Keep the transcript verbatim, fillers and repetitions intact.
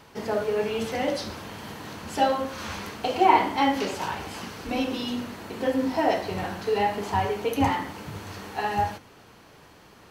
of your research. So again, emphasize. Maybe it doesn't hurt, you know, to emphasize it again. Uh,